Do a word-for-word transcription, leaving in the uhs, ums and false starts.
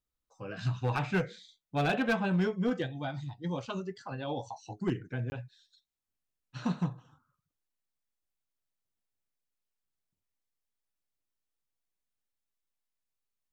回来了。我还是我来这边好像没有没有点过外卖，因为我上次去看了一下，我好好贵，感觉。